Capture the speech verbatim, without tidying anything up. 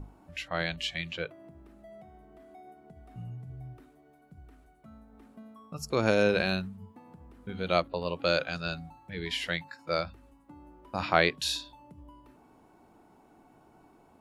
and try and change it. Let's go ahead and move it up a little bit and then maybe shrink the, the height.